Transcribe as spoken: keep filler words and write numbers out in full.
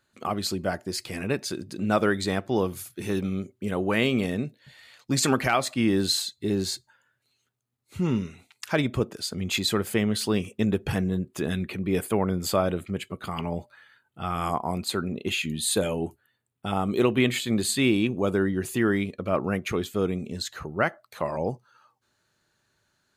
obviously back this candidate. It's another example of him, you know, weighing in. Lisa Murkowski is, is, hmm, how do you put this? I mean, she's sort of famously independent and can be a thorn in the side of Mitch McConnell uh, on certain issues. So um, it'll be interesting to see whether your theory about ranked choice voting is correct, Carl.